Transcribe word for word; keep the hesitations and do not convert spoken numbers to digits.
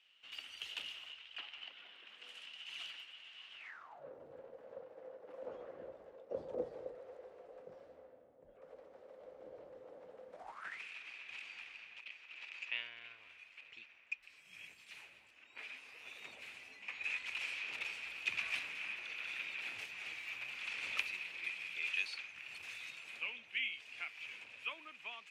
Zone B captured. Zone advance